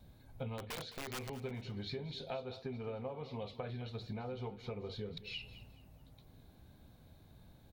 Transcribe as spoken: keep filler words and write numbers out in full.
En el cas que hi resulten insuficients, ha d'estendre de noves en les pàgines destinades a observacions.